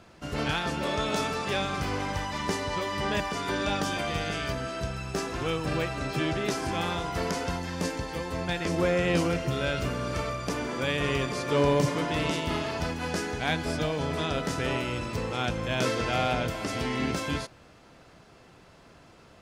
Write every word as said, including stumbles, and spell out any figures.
I was young, so many lovely games were waiting to be sung. So many wayward pleasures lay in store for me, and so much pain my dazzled eyes refused to see.